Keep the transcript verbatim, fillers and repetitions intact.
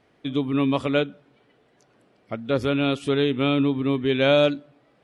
بن مخلد حدثنا سليمان بن بلال